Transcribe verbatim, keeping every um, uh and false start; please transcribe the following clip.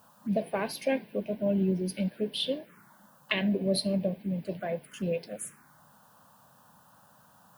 The FastTrack protocol uses encryption and was not documented by its creators.